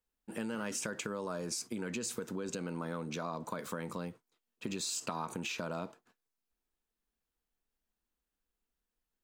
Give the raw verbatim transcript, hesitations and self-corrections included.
And then I start to realize, you know, just with wisdom in my own job, quite frankly, to just stop and shut up.